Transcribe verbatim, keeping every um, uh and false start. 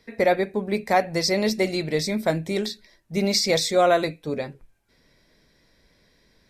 per haver publicat desenes de llibres infantils d'iniciació a la lectura.